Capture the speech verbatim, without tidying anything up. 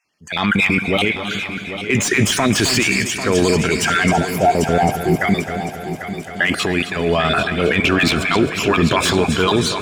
dominating way. It's it's fun to see. It's still a little bit of time on the draft. Thankfully, no uh, no injuries of note for the Buffalo Bills.